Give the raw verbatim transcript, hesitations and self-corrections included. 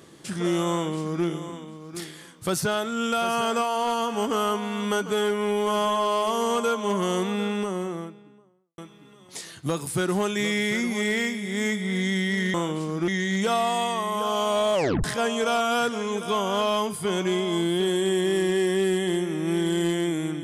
فصل على محمد وآل محمد واغفره لي يا خير الغافرين.